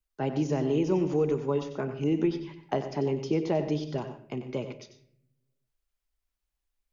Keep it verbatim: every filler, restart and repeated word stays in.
Bei dieser Lesung wurde Wolfgang Hilbig als talentierter Dichter entdeckt.